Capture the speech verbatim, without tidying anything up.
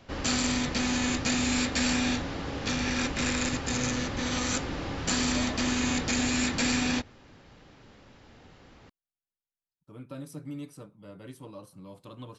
طب انت نفسك مين يكسب، باريس ولا ارسنال؟ لو افترضنا